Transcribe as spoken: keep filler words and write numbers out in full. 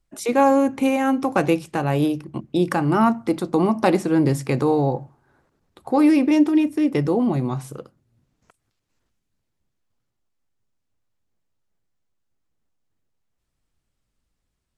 違う提案とかできたらいい、いいかなってちょっと思ったりするんですけど、こういうイベントについてどう思います？